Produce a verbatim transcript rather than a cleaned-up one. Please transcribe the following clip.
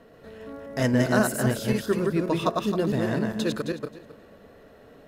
And then us and a huge group of people hopped in a van to go